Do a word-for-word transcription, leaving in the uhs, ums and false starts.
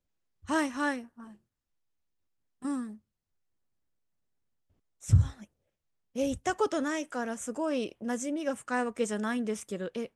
はいはいはい。うん。そう。え、行ったことないからすごい馴染みが深いわけじゃないんですけど、え、